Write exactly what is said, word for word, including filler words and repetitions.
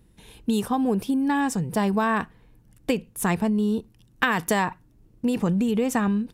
มีข้อมูลที่น่าสนใจว่าติดสายพันธุ์นี้อาจจะมีผลดีด้วยซ้